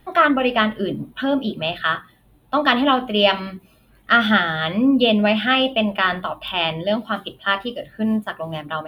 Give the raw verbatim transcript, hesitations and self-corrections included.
ต้องการบริการอื่นเพิ่มอีกไหมคะต้องการให้เราเตรียมอาหารเย็นไว้ให้เป็นการตอบแทนเรื่องความผิดพลาดที่เกิดขึ้นจากโรงแรมเราไหม